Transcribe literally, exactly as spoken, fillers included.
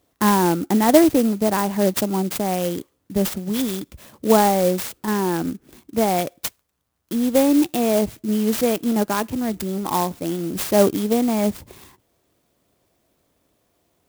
Um, another thing that I heard someone say this week was um, that even if music, you know, God can redeem all things. So even if